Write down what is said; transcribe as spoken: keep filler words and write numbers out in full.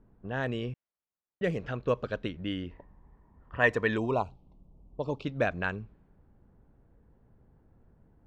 หน้านี้ยังเห็นทำตัวปกติดีใครจะไปรู้ล่ะว่าเขาคิดแบบนั้น